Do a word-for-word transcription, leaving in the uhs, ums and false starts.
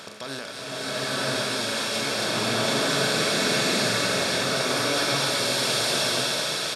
طلع